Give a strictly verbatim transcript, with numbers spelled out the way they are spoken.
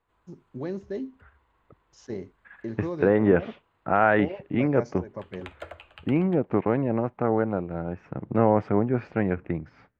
Wednesday, C. El juego Stranger. De Ay, Inga tu. Inga tu roña, no está buena la esa. No, según yo es Stranger Things.